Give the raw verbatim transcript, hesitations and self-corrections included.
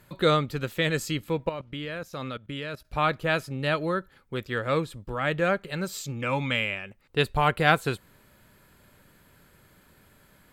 Welcome to the Fantasy Football B S on the B S Podcast Network with your hosts, Bryduck and the Snowman. This podcast is